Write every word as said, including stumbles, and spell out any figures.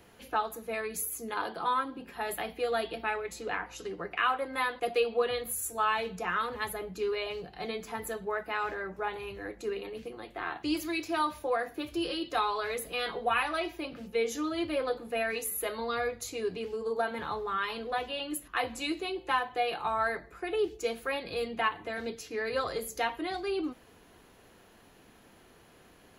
felt very snug on, because I feel like if I were to actually work out in them, that they wouldn't slide down as I'm doing an intensive workout or running or doing anything like that. These retail for fifty-eight dollars, and while I think visually they look very similar to the Lululemon Align leggings, I do think that they are pretty different in that their material is definitely